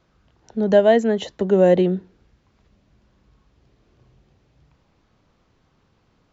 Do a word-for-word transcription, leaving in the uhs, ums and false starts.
ну давай значит поговорим